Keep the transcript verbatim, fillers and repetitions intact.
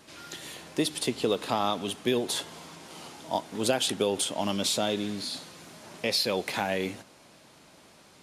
This particular car was built, was actually built on a Mercedes S L K